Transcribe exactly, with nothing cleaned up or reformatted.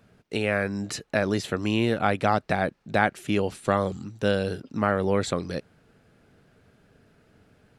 And at least for me, I got that that feel from the Myra Lore song that